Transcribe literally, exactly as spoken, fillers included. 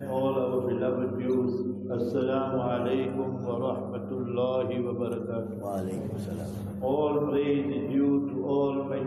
All our beloved viewers, Assalamu alaikum wa rahmatullahi wa barakatuh. Wa alaikum salam. All praise is due to Almighty